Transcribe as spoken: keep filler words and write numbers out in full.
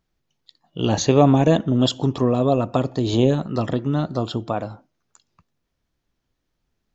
La seva mare només controlava la part Egea del regne del seu pare.